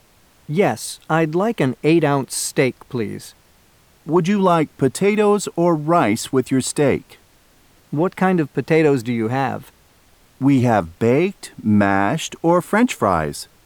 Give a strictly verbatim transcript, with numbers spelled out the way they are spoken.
Yes, I'd like an eight-ounce steak, please. Would you like potatoes or rice with your steak? What kind of potatoes do you have? We have baked, mashed, or French fries.